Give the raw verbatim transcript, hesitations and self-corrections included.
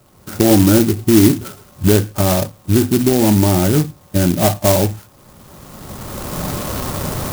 formed heaps that are visible a mile and a half